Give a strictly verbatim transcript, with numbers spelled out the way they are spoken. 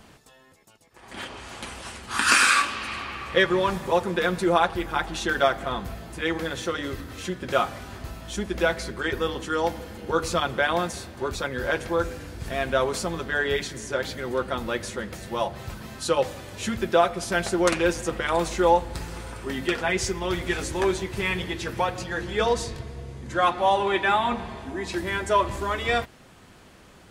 Hey everyone, welcome to M two Hockey and Hockey Share dot com. Today we're going to show you Shoot the Duck. Shoot the Duck's a great little drill, works on balance, works on your edge work, and uh, with some of the variations it's actually going to work on leg strength as well. So Shoot the Duck, essentially what it is, it's a balance drill where you get nice and low, you get as low as you can, you get your butt to your heels, you drop all the way down, you reach your hands out in front of you,